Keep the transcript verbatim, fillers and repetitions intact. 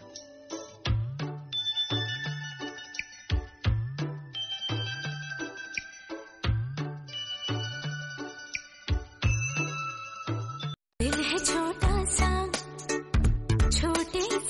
दिल है छोटा सा छोटे